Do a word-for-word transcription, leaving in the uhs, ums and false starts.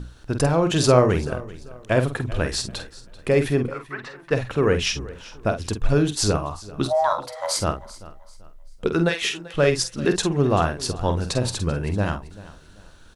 The Dowager Tsarina, ever complacent, gave him a written declaration that the deposed Tsar was not her son. But the nation placed little reliance upon her testimony now.